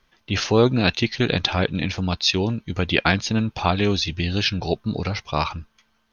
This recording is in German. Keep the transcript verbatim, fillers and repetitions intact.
Die folgenden Artikel enthalten Informationen über die einzelnen paläosibirischen Gruppen oder Sprachen.